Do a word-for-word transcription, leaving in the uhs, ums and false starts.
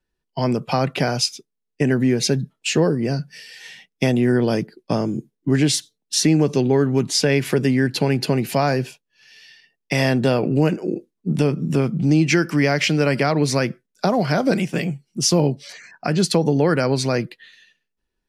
on the podcast interview. I said, sure, yeah. And you're like, um, we're just seeing what the Lord would say for the year twenty twenty-five. And uh, when the the knee-jerk reaction that I got was like, I don't have anything. So I just told the Lord, I was like,